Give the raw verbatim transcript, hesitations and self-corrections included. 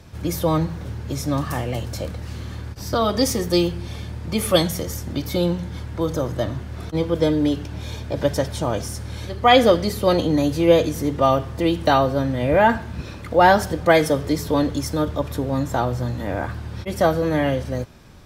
this one is not highlighted. So this is the differences between both of them. Enable them make a better choice. The price of this one in Nigeria is about three thousand naira, whilst the price of this one is not up to one thousand naira. three thousand naira is like